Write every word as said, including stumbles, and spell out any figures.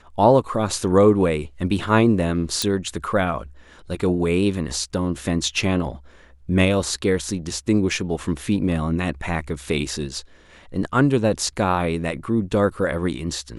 all across the roadway, and behind them surged the crowd, like a wave in a stone-fenced channel, male scarcely distinguishable from female in that pack of faces. And under that sky that grew darker every instant,